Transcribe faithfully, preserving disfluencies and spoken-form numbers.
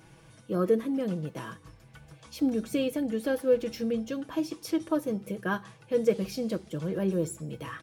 팔십일 명입니다. 십육 세 이상 뉴사우스웨일즈 주민 중 팔십칠 퍼센트가 현재 백신 접종을 완료했습니다.